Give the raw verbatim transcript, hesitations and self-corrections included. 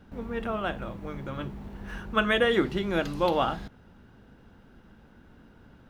มันไม่เท่าไหร่หรอกมึงแต่มันมันไม่ได้อยู่ที่เงินป่ะวะ